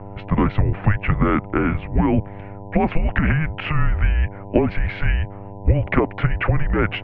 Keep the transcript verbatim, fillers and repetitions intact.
today, so we'll feature that as well. Plus, we'll look ahead to the I C C World Cup T twenty match